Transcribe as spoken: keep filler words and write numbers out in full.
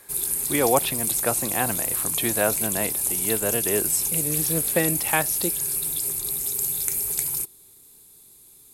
We are watching and discussing anime from two thousand eight, the year that it is. It is a fantastic